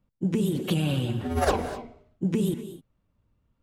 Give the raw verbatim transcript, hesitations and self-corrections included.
B game. B.